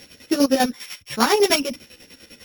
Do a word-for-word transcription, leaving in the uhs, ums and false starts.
two of them trying to make it